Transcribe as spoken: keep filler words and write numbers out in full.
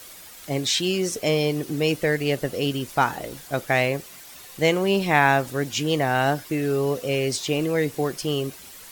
and she's in May thirtieth of eighty-five, okay? Then we have Regina, who is January fourteenth